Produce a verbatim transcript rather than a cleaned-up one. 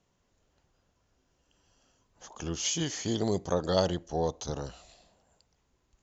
включи фильмы про гарри поттера